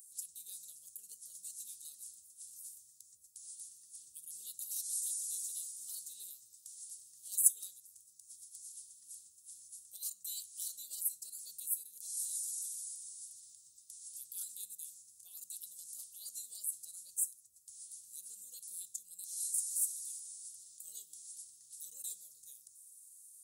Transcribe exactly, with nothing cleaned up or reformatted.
ಚಡ್ಡಿ ಗ್ಯಾಂಗ್ನ ಮಕ್ಕಳಿಗೆ ತರಬೇತಿ ನೀಡಲಾಗುತ್ತೆ. ಇವರು ಮೂಲತಃ ಮಧ್ಯಪ್ರದೇಶದ ಗುಣಾ ಜಿಲ್ಲೆಯ ವಾಸಿಗಳಾಗಿದ್ದಾರೆ. ಪಾರ್ದಿ ಆದಿವಾಸಿ ಜನಾಂಗಕ್ಕೆ ಸೇರಿರುವಂತಹ ವ್ಯಕ್ತಿಗಳು. ಈ ಗ್ಯಾಂಗ್ ಏನಿದೆ ಪಾರ್ದಿ ಅನ್ನುವಂತಹ ಆದಿವಾಸಿ ಜನಾಂಗಕ್ಕೆ ಸೇರಿದೆ. ಎರಡು ನೂರಕ್ಕೂ ಹೆಚ್ಚು ಮನೆಗಳ ಸದಸ್ಯರಿಗೆ ಕಳವು ದರೋಡೆ ಮಾಡುವುದೇ